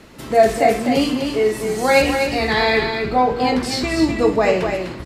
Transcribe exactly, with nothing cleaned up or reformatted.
The technique is great, and I go into the way.